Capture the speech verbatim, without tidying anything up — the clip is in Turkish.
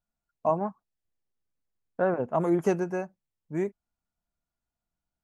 Ama evet, ama ülkede de büyük